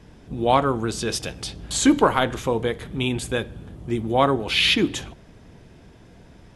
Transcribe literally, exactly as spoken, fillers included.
Water resistant. Super hydrophobic means that the water will shoot.